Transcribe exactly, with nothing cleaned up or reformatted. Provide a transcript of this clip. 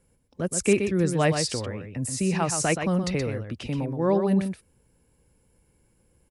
Let's skate through his life story and see how Cyclone Taylor became a whirlwind